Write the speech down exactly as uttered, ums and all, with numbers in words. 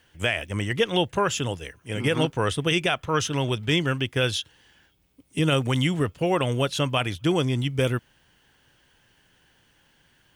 that. I mean, you're getting a little personal there. You know, mm-hmm. getting a little personal. But he got personal with Beamer because, you know, when you report on what somebody's doing, then you better